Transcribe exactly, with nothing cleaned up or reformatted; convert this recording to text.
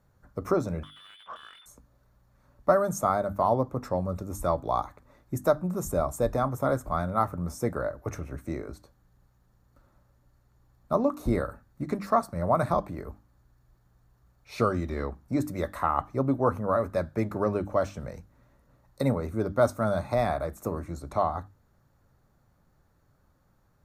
The prisoner. Byron sighed and followed the patrolman to the cell block. He stepped into the cell, sat down beside his client, and offered him a cigarette, which was refused. Now look here. You can trust me. I want to help you. Sure you do. You used to be a cop. You'll be working right with that big gorilla who questioned me. Anyway, if you were the best friend I had, I'd still refuse to talk.